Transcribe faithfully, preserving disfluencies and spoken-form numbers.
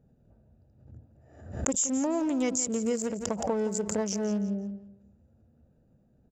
почему у меня телевизор плохое изображение